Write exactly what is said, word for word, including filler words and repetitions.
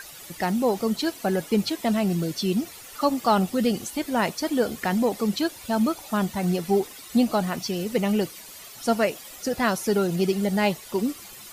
Cán bộ công chức và Luật viên chức năm hai nghìn không trăm mười chín không còn quy định xếp loại chất lượng cán bộ công chức theo mức hoàn thành nhiệm vụ nhưng còn hạn chế về năng lực. Do vậy, dự thảo sửa đổi nghị định lần này cũng